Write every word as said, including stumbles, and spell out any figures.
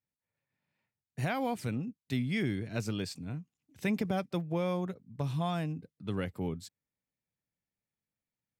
How often do you, as a listener, think about the world behind the records?